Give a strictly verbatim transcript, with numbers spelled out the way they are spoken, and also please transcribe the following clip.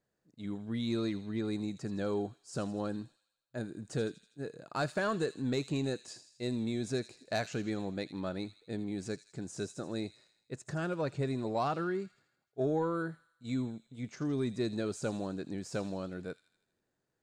you really, really need to know someone. And to, I found that making it in music, actually being able to make money in music consistently, it's kind of like hitting the lottery, or you you truly did know someone that knew someone, or that